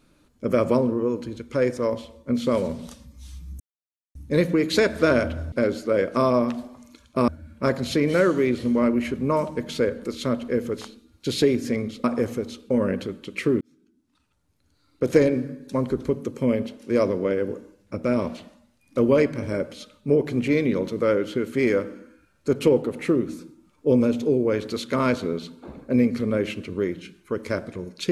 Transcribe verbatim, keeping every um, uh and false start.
of our vulnerability to pathos, and so on. And if we accept that as they are, uh, I can see no reason why we should not accept that such efforts to see things are efforts oriented to truth. But then one could put the point the other way about, a way perhaps more congenial to those who fear that talk of truth almost always disguises an inclination to reach for a capital T.